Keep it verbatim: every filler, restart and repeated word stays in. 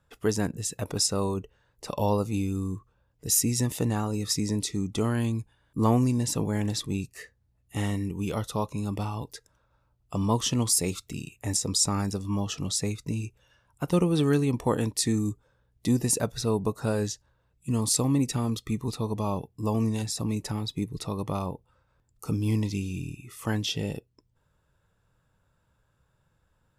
to present this episode to all of you, the season finale of season two during Loneliness Awareness Week. And we are talking about emotional safety and some signs of emotional safety. I thought it was really important to do this episode because, you know, so many times people talk about loneliness. So many times people talk about community, friendship.